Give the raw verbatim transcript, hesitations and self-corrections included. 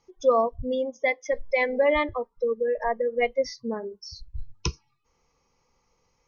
Drop means that September and October are the wettest months.